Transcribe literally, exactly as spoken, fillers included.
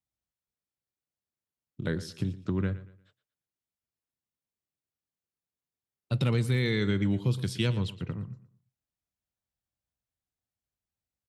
La escritura. A través de, de dibujos que hacíamos, pero